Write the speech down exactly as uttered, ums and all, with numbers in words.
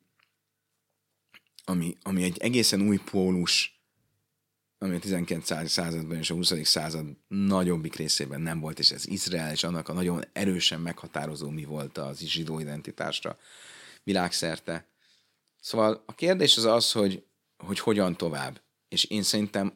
ami, ami egy egészen új pólus, ami a tizenkilencedik században és a huszadik század nagyobbik részében nem volt, és ez Izrael, és annak a nagyon erősen meghatározó mi volt az zsidó identitásra világszerte. Szóval a kérdés az az, hogy, hogy hogyan tovább. És én szerintem